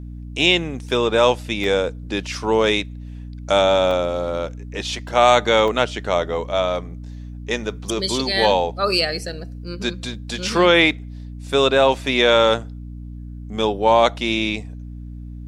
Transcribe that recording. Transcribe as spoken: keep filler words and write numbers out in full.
in Philadelphia, Detroit, uh, Chicago, not Chicago, um, in the Blue, blue Wall. Oh, yeah, you said mm-hmm. D- D- Detroit, mm-hmm. Philadelphia, Milwaukee,